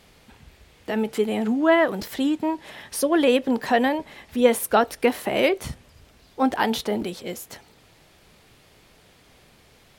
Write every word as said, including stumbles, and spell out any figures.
damit wir in Ruhe und Frieden so leben können, wie es Gott gefällt und anständig ist.